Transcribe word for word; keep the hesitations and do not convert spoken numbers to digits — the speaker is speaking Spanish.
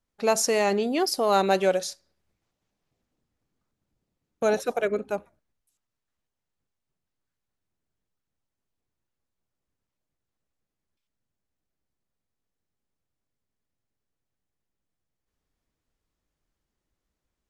¿Clase a niños o a mayores? Por eso pregunto.